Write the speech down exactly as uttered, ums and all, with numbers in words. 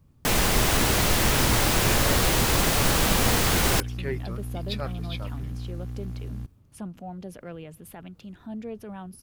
Of the seven animal counties she looked into, some formed as early as the seventeen hundreds around